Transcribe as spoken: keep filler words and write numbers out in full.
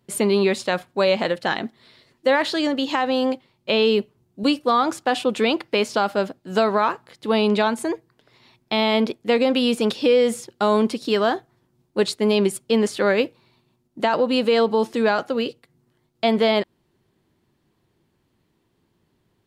sending your stuff way ahead of time. They're actually going to be having a week-long special drink based off of The Rock, Dwayne Johnson. And they're going to be using his own tequila, which the name is in the story. That will be available throughout the week. And then